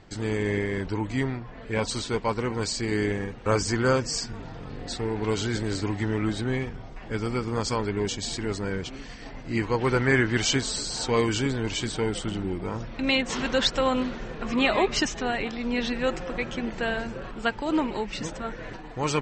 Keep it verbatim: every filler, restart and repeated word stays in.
другим и отсутствие потребности разделять свой образ жизни с другими людьми, это, это на самом деле очень серьезная вещь. И в какой-то мере вершить свою жизнь, вершить свою судьбу, да. Имеется в виду, что он вне общества или не живет по каким-то законам общества? Можно